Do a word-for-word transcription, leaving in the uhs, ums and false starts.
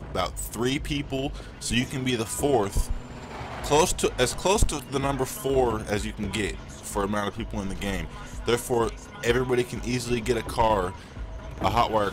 about three people, so you can be the fourth, close to as close to the number four as you can get for amount of people in the game. Therefore, everybody can easily get a car, a hot wire